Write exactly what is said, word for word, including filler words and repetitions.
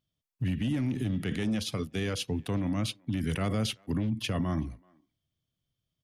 Vivían en pequeñas aldeas autónomas lideradas por un chamán.